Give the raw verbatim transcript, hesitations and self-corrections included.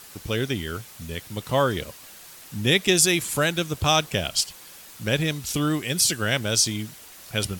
for Player of the Year, Nick Macario. Nick is a friend of the podcast. Met him through Instagram, as he has been